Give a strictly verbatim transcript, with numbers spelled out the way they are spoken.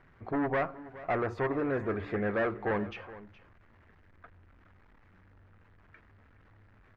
Cuba a las órdenes del general Concha.